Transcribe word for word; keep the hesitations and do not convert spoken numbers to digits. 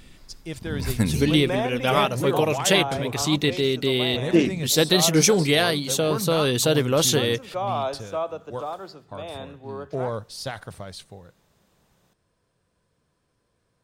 Selvfølgelig vil det være rart at få et godt resultat, men man kan sige, det, det, det, det, det den situation, de er i, så, så, så er det vel også... Øh, or sacrifice for it.